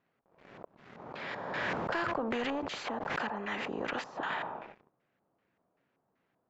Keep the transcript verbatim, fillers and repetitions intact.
Как уберечься от коронавируса?